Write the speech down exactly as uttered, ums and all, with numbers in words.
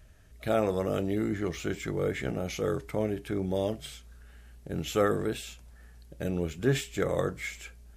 kind of an unusual situation. I served twenty-two months in service and was discharged